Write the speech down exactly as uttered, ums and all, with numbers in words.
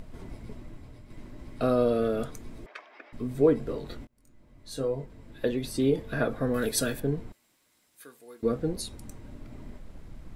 uh, void build. So, as you can see, I have Harmonic Siphon for void weapons.